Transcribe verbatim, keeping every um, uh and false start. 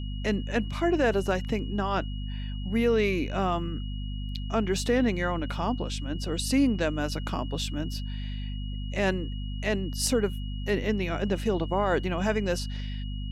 and and part of that is, I think, not really um, understanding your own accomplishments or seeing them as accomplishments, and and sort of in, in the in the field of art, you know, having this